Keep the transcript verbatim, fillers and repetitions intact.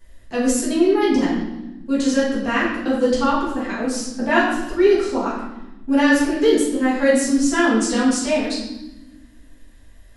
I was sitting in my den, which is at the back of the top of the house, about three o'clock, when I was convinced that I heard some sounds downstairs.